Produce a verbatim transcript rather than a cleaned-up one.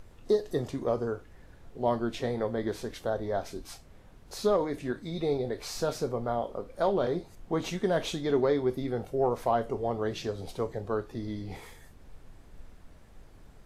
it into other longer chain omega six fatty acids. So if you're eating an excessive amount of L A, which you can actually get away with even four or five to one ratios and still convert the